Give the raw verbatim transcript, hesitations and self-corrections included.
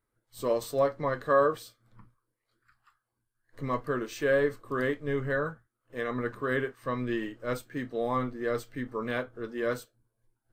So I'll select my curves, come up here to shave, create new hair, and I'm going to create it from the S P Blonde, the S P Brunette, or the S